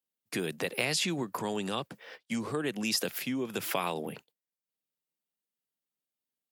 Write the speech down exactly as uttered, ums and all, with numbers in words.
good that as you were growing up, you heard at least a few of the following.